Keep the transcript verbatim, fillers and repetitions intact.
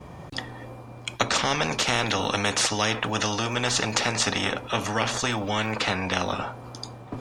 A common candle emits light with a luminous intensity of roughly one candela.